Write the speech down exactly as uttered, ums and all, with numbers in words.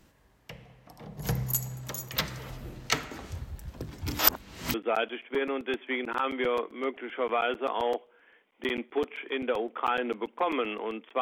beseitigt werden. Und deswegen haben wir möglicherweise auch den Putsch in der Ukraine bekommen. Und zwar